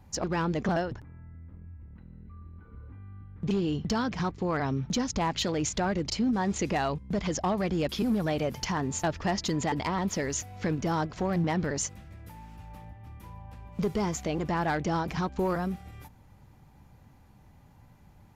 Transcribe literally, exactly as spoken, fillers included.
around the globe. The Dog Help Forum just actually started two months ago, but has already accumulated tons of questions and answers from dog forum members. The best thing about our Dog Help Forum?